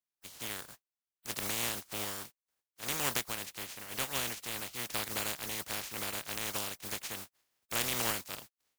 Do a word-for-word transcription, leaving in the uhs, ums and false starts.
hear the demand for any more Bitcoin education. I don't really understand. I hear you talking about it. I know you're passionate about it. I know you have a lot of conviction, but I need more info.